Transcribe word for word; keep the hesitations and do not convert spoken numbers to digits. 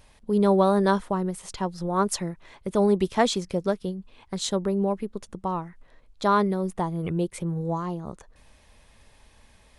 We know well enough why Missus Tubbs wants her. It's only because she's good-looking, and she'll bring more people to the bar. John knows that, and it makes him wild.